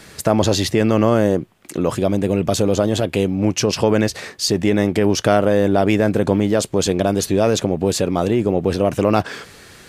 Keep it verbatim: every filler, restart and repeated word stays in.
Estamos asistiendo, ¿no? Eh, lógicamente con el paso de los años a que muchos jóvenes se tienen que buscar eh, la vida, entre comillas, pues en grandes ciudades como puede ser Madrid, como puede ser Barcelona,